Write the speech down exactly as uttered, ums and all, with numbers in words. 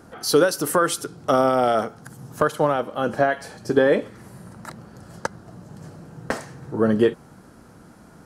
So that's the first uh, first one I've unpacked today. We're going to get